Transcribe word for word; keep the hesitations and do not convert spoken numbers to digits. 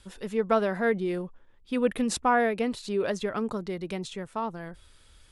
If your brother heard you, he would conspire against you as your uncle did against your father.